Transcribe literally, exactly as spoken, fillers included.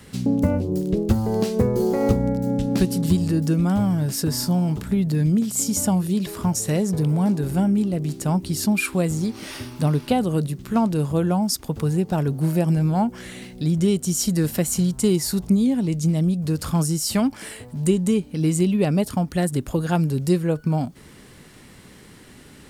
Petite ville de demain, ce sont plus de mille six cents villes françaises de moins de vingt mille habitants qui sont choisies dans le cadre du plan de relance proposé par le gouvernement. L'idée est ici de faciliter et soutenir les dynamiques de transition, d'aider les élus à mettre en place des programmes de développement